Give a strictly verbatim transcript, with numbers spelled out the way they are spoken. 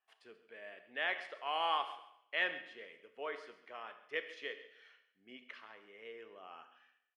to bed. Next off, M J, the voice of God, dipshit, Michaela.